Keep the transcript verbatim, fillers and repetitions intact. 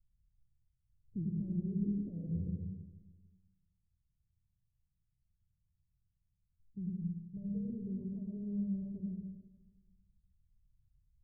Mas eu vou fazer uma